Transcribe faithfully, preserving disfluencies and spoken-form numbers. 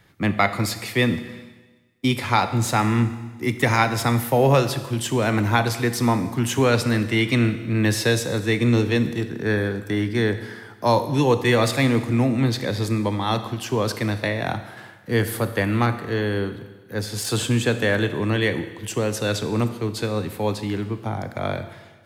man bare konsekvent ikke har den samme, ikke det har det samme forhold til kultur, at man har det lidt som om kultur er sådan en, det er ikke en necess, altså det er ikke nødvendigt, øh, det er ikke, og udover det er også rent økonomisk, altså sådan hvor meget kultur også genererer øh, for Danmark, øh, altså så synes jeg, det er lidt underligt, at kultur altid er så underprioriteret i forhold til hjælpepakker,